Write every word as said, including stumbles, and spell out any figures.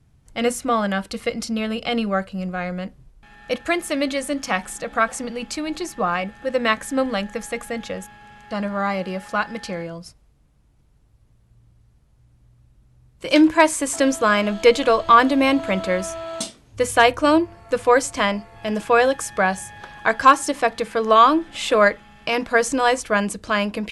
and is small enough to fit into nearly any working environment. It prints images and text approximately two inches wide with a maximum length of six inches on a variety of flat materials. The Impress Systems line of digital on-demand printers, the Cyclone, the Force ten, and the Foil Express, are cost-effective for long, short, and personalized runs applying computer